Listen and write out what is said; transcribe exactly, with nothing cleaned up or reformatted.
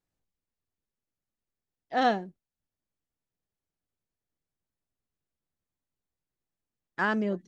Ah, ah, meu